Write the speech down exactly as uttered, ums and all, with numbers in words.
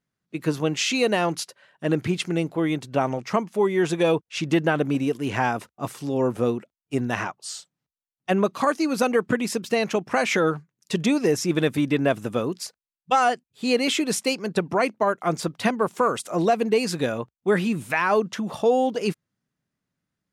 Because when she announced an impeachment inquiry into Donald Trump four years ago, she did not immediately have a floor vote in the House. And McCarthy was under pretty substantial pressure to do this, even if he didn't have the votes. But he had issued a statement to Breitbart on September first, eleven days ago, where he vowed to hold a